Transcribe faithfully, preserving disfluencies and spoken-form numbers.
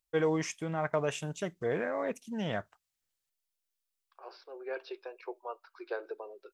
böyle uyuştuğun arkadaşını çek, böyle o etkinliği yap. Aslında bu gerçekten çok mantıklı geldi bana da.